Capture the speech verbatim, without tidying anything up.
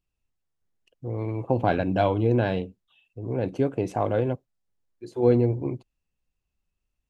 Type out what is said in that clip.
Ừ, không phải lần đầu như thế này, những lần trước thì sau đấy nó xuôi nhưng cũng